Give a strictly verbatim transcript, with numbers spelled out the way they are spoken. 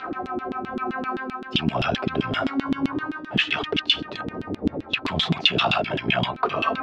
Dis-moi que demain, ma chère petite, tu consentiras à m'aimer encore.